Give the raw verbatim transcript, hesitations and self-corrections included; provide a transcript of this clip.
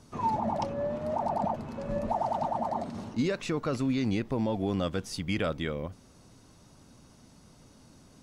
I jak się okazuje, nie pomogło nawet C B radio.